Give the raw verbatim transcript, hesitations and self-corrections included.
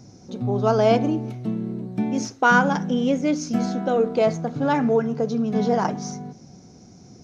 de Pouso Alegre, escala em exercício da Orquestra Filarmônica de Minas Gerais.